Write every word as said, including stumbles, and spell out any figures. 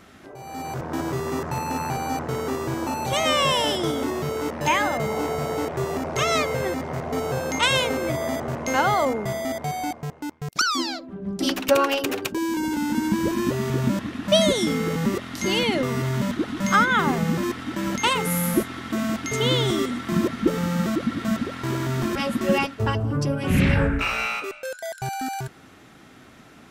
Going. B, Q, R, S, T. Press the red button to resume.